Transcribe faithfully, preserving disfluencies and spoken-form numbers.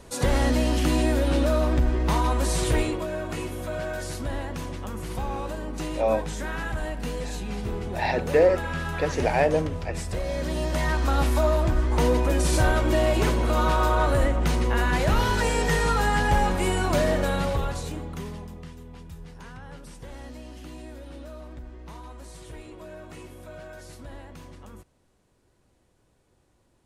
Standing here alone on the street where we first met. I'm falling deep trying to get you. هداف كأس العالم